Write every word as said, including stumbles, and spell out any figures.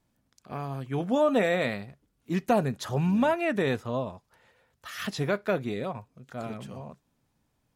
아, 요번에 일단은 전망에 대해서 다 제각각이에요. 그러니까 그렇죠. 뭐